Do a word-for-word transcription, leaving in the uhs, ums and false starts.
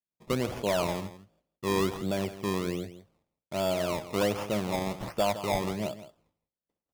finish line is mostly uh, less than one stop loading up.